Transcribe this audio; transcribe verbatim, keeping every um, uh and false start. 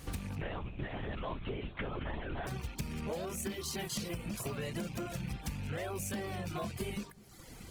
Mais on manquait quand même. On s'est cherché, trouvé de peu, mais on s'est manqué.